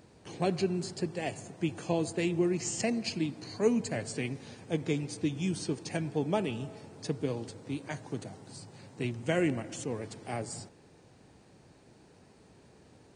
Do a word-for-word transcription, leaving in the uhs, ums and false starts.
bludgeoned to death because they were essentially protesting against the use of temple money to build the aqueducts. They very much saw it as